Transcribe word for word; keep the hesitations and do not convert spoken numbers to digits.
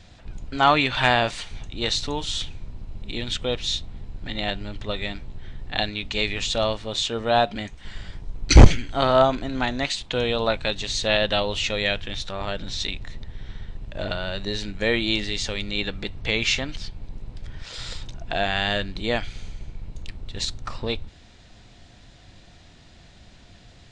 Now you have E S Tools, Event Scripts, Mini Admin plugin, and you gave yourself a server admin. um, in my next tutorial, like I just said, I will show you how to install Hide and Seek. Uh, it isn't very easy, so you need a bit patient. And yeah, just click